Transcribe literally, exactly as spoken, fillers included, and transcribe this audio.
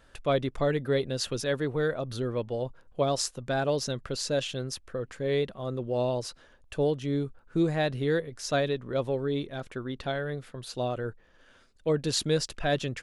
by departed greatness was everywhere observable, whilst the battles and processions portrayed on the walls told you who had here excited revelry after retiring from slaughter, or dismissed pageantry